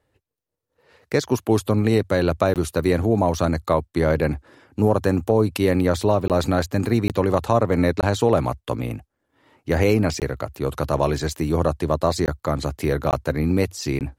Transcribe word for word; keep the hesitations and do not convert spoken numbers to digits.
Keskuspuiston liepeillä päivystävien huumausainekauppiaiden, nuorten poikien ja slaavilaisnaisten rivit olivat harvenneet lähes olemattomiin, ja heinäsirkat, jotka tavallisesti johdattivat asiakkaansa Tiergartenin metsiin,